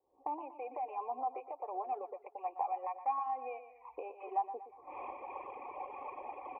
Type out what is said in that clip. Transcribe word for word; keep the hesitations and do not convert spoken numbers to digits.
Sí, sí, teníamos noticias, pero bueno, lo que se comentaba en la calle, eh, la